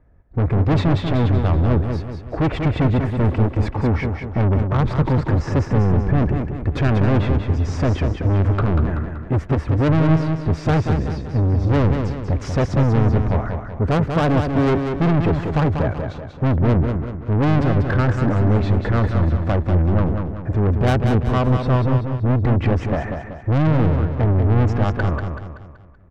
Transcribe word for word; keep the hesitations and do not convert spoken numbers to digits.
When conditions change without notice, quick strategic thinking is crucial, and with obstacles consistently impending, determination is essential to overcome them. It's this willingness, decisiveness, and resilience that sets Marines apart. With our fighting spirit, we don't just fight battles, we win them. Marines are the constant our nation counts on to fight the unknown, and through adaptable problem solving, we do just that. Learn more at Marines dot com.